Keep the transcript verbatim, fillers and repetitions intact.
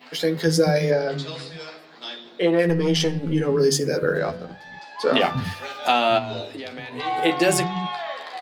interesting because I um, in animation you don't really see that very often. So yeah, uh, yeah, man, it, it doesn't.